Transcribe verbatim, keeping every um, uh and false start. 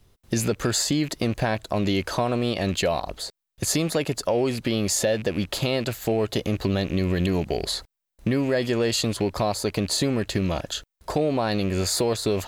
is the perceived impact on the economy and jobs. It seems like it's always being said that we can't afford to implement new renewables. New regulations will cost the consumer too much. Coal mining is a source of